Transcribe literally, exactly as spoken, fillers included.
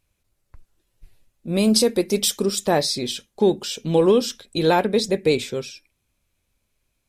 Menja petits crustacis, cucs, mol·luscs i larves de peixos.